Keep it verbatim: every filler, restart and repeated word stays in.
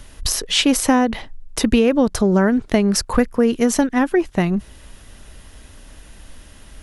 She said, to be able to learn things quickly isn't everything.